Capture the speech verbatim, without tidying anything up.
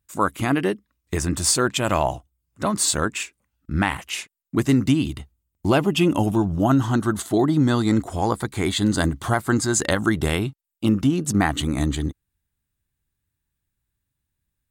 for a candidate isn't to search at all. Don't search. Match with Indeed. Leveraging over one hundred forty million qualifications and preferences every day, Indeed's matching engine